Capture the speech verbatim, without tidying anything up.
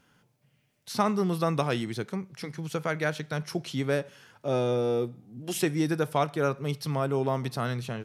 Sandığımızdan daha iyi bir takım. Çünkü bu sefer gerçekten çok iyi ve e, bu seviyede de fark yaratma ihtimali olan bir tane nişancı